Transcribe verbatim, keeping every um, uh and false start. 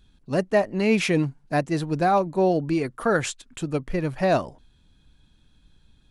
Let that nation that is without gold be accursed to the pit of hell.